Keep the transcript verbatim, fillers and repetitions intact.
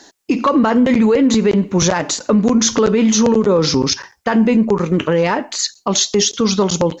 I com van de lluents i ben posats, amb uns clavells olorosos, tan ben conreats, els testos dels voltants.